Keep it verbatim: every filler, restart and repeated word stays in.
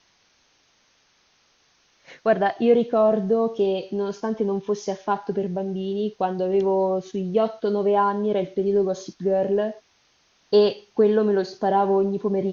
Guarda, io ricordo che nonostante non fosse affatto per bambini, quando avevo sugli otto nove anni era il periodo Gossip Girl e quello me lo sparavo ogni pomeriggio